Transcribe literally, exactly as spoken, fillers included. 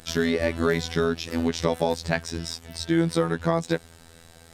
Street at Grace Church in Wichita Falls, Texas. Students are under constant